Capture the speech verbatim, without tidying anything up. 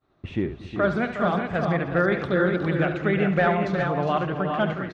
President Trump has made it very clear that we've got trade imbalances with a lot of different countries.